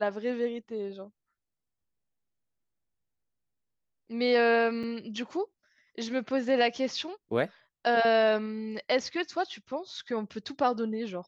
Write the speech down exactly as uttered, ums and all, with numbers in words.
La vraie vérité, genre. Mais euh, du coup, je me posais la question, Ouais. euh, est-ce que toi, tu penses qu'on peut tout pardonner, genre?